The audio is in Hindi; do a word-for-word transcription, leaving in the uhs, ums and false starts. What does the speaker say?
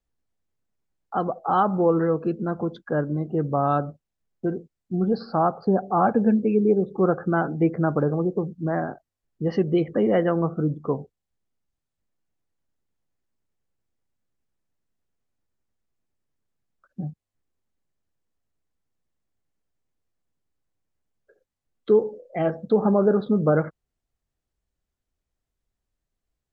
अब आप बोल रहे हो कि इतना कुछ करने के बाद फिर मुझे सात से आठ घंटे के लिए उसको रखना देखना पड़ेगा मुझे तो। मैं जैसे देखता ही रह जाऊंगा फ्रिज को। तो ऐस- तो हम अगर उसमें बर्फ